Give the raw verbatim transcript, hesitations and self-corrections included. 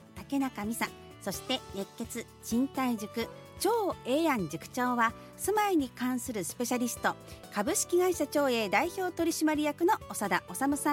竹中美沙、そして熱血賃貸塾超ええやん塾長は住まいに関するスペシャリスト、株式会社長栄代表取締役の長田修さん